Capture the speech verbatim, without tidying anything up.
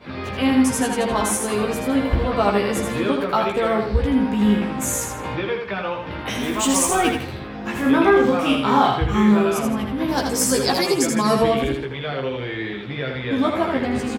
And said the apostolate, what is really cool about it is if you look up, there are wooden beams. Just like, I remember looking up on those, I'm like, oh my god, this is like, everything's marble. You look up and there's these